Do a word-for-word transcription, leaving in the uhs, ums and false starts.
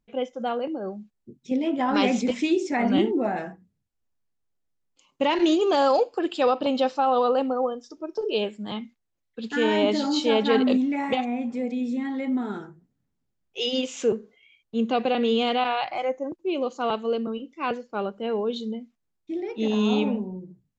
para estudar alemão. Que legal, mas e é difícil a né? língua? Para mim, não, porque eu aprendi a falar o alemão antes do português, né? Porque ah, então a gente sua é de família ori... é de origem alemã. Isso. Então, para mim, era, era tranquilo. Eu falava alemão em casa, eu falo até hoje, né? Que legal!